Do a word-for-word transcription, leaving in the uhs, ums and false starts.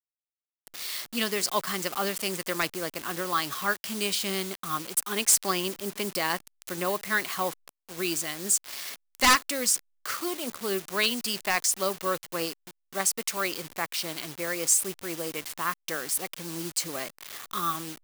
You know, there's all kinds of other things that there might be like an underlying heart condition. Um, it's unexplained infant death for no apparent health reasons. Factors could include brain defects, low birth weight, respiratory infection, and various sleep-related factors that can lead to it. Um,